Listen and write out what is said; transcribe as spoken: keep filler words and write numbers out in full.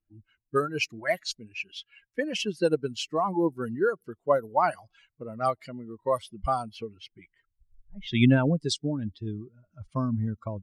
burnished wax finishes, finishes that have been strong over in Europe for quite a while, but are now coming across the pond, so to speak. Actually, you know, I went this morning to a firm here called